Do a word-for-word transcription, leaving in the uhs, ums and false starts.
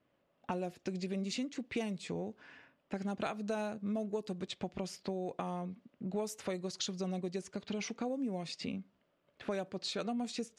ale w tych dziewięćdziesięciu pięciu tak naprawdę mogło to być po prostu głos twojego skrzywdzonego dziecka, które szukało miłości. Twoja podświadomość jest